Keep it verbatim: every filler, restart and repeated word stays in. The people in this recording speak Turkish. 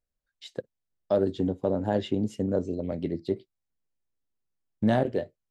İşte aracını falan her şeyini senin hazırlaman gerekecek. Nerede?